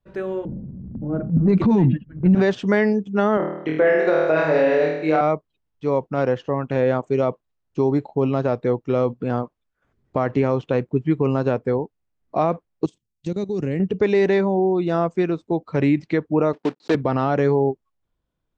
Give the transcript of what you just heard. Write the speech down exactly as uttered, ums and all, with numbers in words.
हो। और देखो, इन्वेस्टमेंट ना डिपेंड करता है कि आप जो अपना रेस्टोरेंट है या फिर आप जो भी खोलना चाहते हो, क्लब या पार्टी हाउस टाइप कुछ भी खोलना चाहते हो, आप उस जगह को रेंट पे ले रहे हो या फिर उसको खरीद के पूरा खुद से बना रहे हो,